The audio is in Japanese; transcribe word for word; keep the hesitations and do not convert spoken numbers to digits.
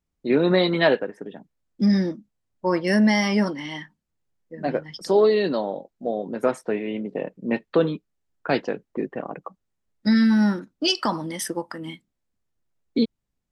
有名になれたりするじゃん。うん。こう有名よね。有なんか、名な人。そういうのをもう目指すという意味で、ネットに書いちゃうっていう手はあるかも。うん。いいかもね、すごくね。いい